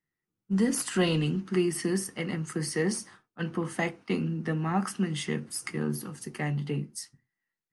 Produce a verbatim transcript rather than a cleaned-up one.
This training places an emphasis on perfecting the marksmanship skills of the candidates.